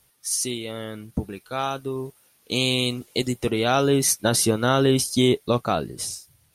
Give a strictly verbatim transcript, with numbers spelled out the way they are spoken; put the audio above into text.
Se han publicado en editoriales nacionales y locales.